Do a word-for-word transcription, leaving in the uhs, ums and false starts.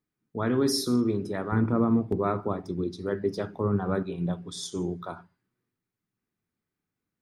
Waliwo essuubi nti abantu abamu ku baakwatibwa ekirwadde kya Corona bagenda kussuuka.